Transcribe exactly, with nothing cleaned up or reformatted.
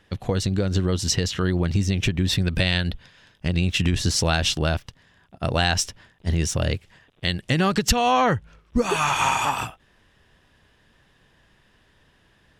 of course, in Guns N' Roses history when he's introducing the band and he introduces Slash left uh, last, and he's like, and and on guitar, rah!